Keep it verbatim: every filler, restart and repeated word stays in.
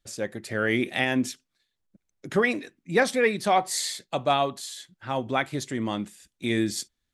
Secretary. And Karine, yesterday you talked about how Black History Month is